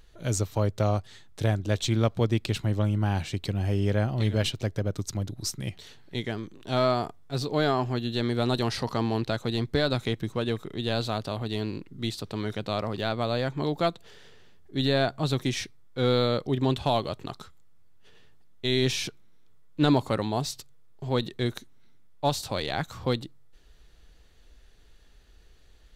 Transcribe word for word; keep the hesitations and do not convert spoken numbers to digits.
ez a fajta trend lecsillapodik, és majd valami másik jön a helyére, amiben Igen. esetleg te be tudsz majd úszni. Igen. Ez olyan, hogy ugye mivel nagyon sokan mondták, hogy én példaképük vagyok, ugye ezáltal, hogy én bíztatom őket arra, hogy elvállalják magukat, ugye azok is ö, úgymond hallgatnak. És nem akarom azt, hogy ők azt hallják, hogy